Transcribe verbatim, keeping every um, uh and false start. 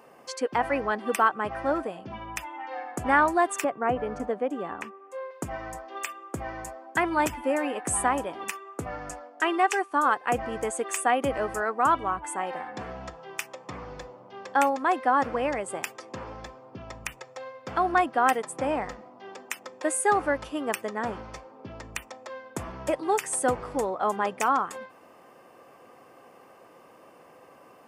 to everyone who bought my clothing. Now let's get right into the video. I'm like very excited. I never thought I'd be this excited over a Roblox item. Oh my god, where is it? Oh my god, it's there. The Silver King of the Night. It looks so cool, oh my god.